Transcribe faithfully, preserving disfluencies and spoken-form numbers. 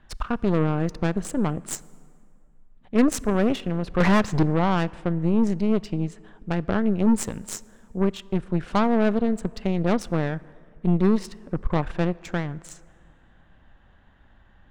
was popularized by the Semites. Inspiration was perhaps derived from these deities by burning incense, which, if we follow evidence obtained elsewhere, induced a prophetic trance.